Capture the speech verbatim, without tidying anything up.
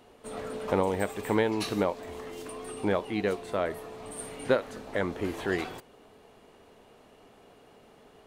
and only have to come in to milk, and they'll eat outside. That's M P three.